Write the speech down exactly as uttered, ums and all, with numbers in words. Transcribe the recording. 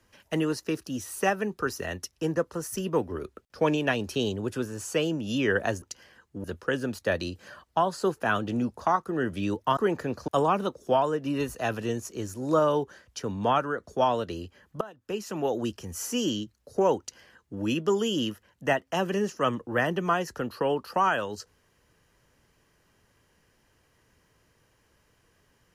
and it was fifty-seven percent in the placebo group. twenty nineteen, which was the same year as the PRISM study, also found a new Cochrane review on conclude a lot of the quality of this evidence is low to moderate quality, but based on what we can see, quote, we believe that evidence from randomized controlled trials